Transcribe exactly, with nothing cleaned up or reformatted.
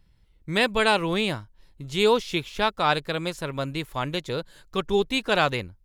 में बड़ा रोहें आं जे ओह् शिक्षा कार्यक्रमें सरबंधी फंडै च कटौती करा दे न।